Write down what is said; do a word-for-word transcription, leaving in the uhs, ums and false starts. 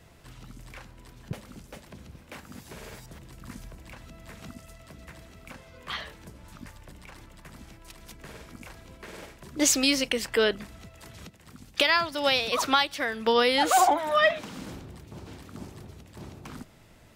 This music is good. Get out of the way, it's my turn, boys. Oh my.